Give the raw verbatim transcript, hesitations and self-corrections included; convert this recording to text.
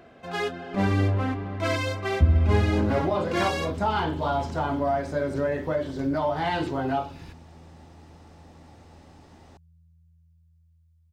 There was a couple of times last time where I said, is there any questions, and no hands went up.